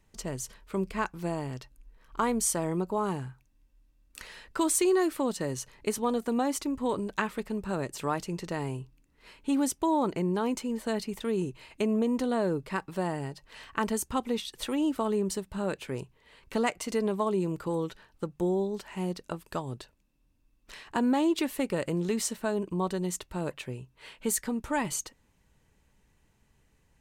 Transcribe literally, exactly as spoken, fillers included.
from Cape Verde. I'm Sarah Maguire. Coursino Fortes is one of the most important African poets writing today. He was born in nineteen thirty-three in Mindelo, Cape Verde, and has published three volumes of poetry, collected in a volume called The Bald Head of God. A major figure in Lusophone modernist poetry, his compressed